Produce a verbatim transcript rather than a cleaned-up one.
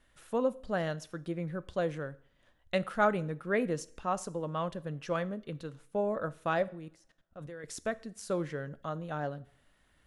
full of plans for giving her pleasure, and crowding the greatest possible amount of enjoyment into the four or five weeks of their expected sojourn on the island.